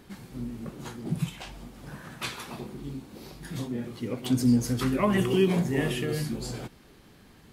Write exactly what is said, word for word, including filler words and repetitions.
Die Options sind jetzt natürlich auch hier drüben, sehr schön.